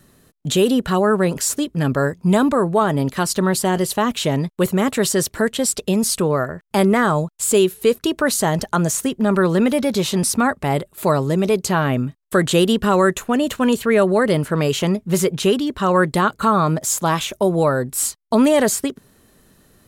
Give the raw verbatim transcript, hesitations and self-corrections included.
J D Power ranks Sleep Number number one in customer satisfaction with mattresses purchased in-store. And now, save fifty percent on the Sleep Number Limited Edition Smart Bed for a limited time. For J D Power twenty twenty-three award information, visit j d power dot com slash awards. Only at a Sleep...